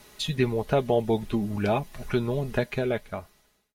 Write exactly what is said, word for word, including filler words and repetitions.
Issu des monts Thabang Bogdo Oula, porte le nom d'Akalaka.